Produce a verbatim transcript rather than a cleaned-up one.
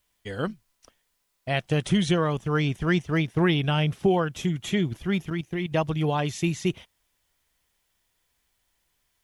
here at uh, two oh three, three three three, nine four two two, three three three W I C C.